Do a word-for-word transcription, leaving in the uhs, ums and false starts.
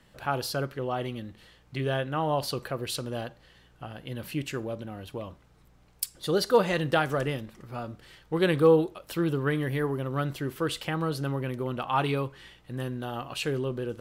how to set up your lighting and do that. And I'll also cover some of that uh, in a future webinar as well. So let's go ahead and dive right in. Um, we're going to go through the ringer here. We're going to run through first cameras, and then we're going to go into audio, and then uh, I'll show you a little bit of